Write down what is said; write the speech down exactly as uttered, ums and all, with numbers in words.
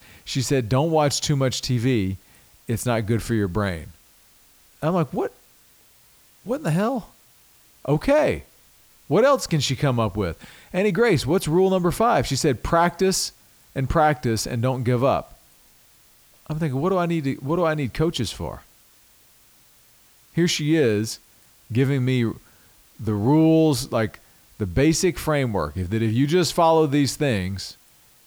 She said, don't watch too much T V. It's not good for your brain. I'm like, what? What in the hell? Okay. What else can she come up with? Annie Grace, what's rule number five? She said, practice and practice and don't give up. I'm thinking, what do I need to, what do I need coaches for? Here she is giving me the rules, like the basic framework. If that if you just follow these things,